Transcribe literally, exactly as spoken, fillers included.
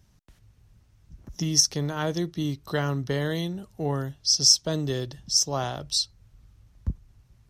These can either be ground-bearing or suspended slabs.